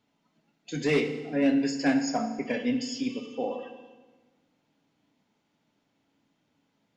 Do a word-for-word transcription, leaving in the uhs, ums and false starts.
Today I understand something I didn't see before.